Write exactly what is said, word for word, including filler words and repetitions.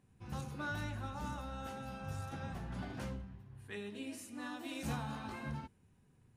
of my heart. Feliz Navidad.